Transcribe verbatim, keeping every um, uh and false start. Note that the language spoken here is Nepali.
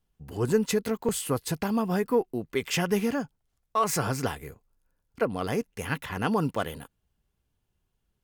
भोजन क्षेत्रको स्वच्छतामा भएको उपेक्षा देखेर असहज लाग्यो र मलाई त्यहाँ खान मन परेन।